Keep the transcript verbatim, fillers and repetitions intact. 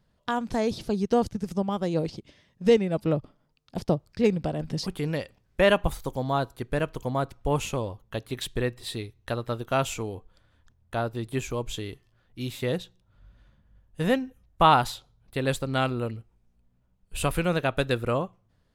αν θα έχει φαγητό αυτή τη βδομάδα ή όχι. Δεν είναι απλό. Αυτό. Κλείνει η παρένθεση. Οκ, okay, ναι. Πέρα από αυτό το κομμάτι και πέρα από το κομμάτι πόσο κακή εξυπηρέτηση κατά τα δικά σου, κατά τη δική σου όψη είχες, δεν πας και λες τον άλλον, σου αφήνω δεκαπέντε ευρώ